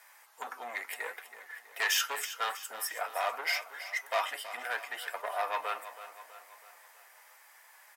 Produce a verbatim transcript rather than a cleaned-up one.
Und umgekehrt. Der Schrift nach sind sie arabisch, sprachlich inhaltlich aber Arabern